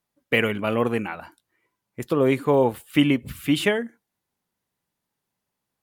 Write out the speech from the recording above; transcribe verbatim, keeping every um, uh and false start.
pero el valor de nada. Esto lo dijo Philip Fisher.